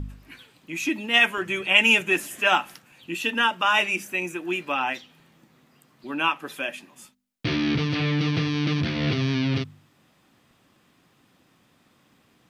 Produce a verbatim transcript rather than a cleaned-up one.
You should never do any of this stuff. You should not buy these things that we buy. We're not professionals.